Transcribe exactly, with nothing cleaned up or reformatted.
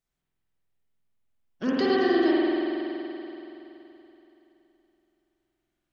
嗯，对对对对对。